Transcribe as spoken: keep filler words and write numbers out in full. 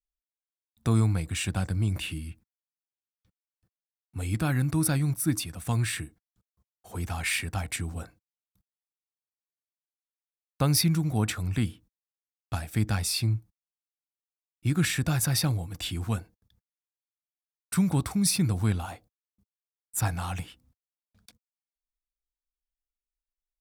都有每个时代的命题，每一代人都在用自己的方式回答时代之问。当新中国成立，百废待兴，一个时代在向我们提问：中国通信的未来在哪里？